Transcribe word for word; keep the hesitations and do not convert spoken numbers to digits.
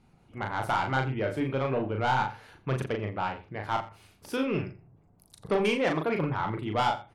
มหาศาลมากทีเดียวซึ่งก็ต้องดูกันว่ามันจะเป็นอย่างไรนะครับซึ่งตรงนี้เนี่ยมันก็มีคำถามบางทีว่า